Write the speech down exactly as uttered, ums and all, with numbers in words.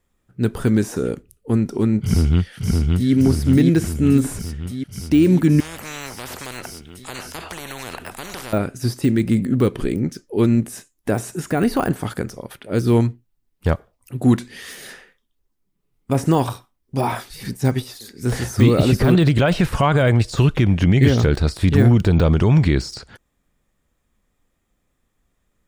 eine Prämisse. Und, und mhm, die muss mindestens dem genügen, was man an Ablehnungen anderer Systeme gegenüberbringt. Und das ist gar nicht so einfach ganz oft. Also, ja. Gut. Was noch? Boah, jetzt habe ich, das ist so. Wie, alles ich kann so dir die gleiche Frage eigentlich zurückgeben, die du mir ja. gestellt hast, wie ja. du denn damit umgehst.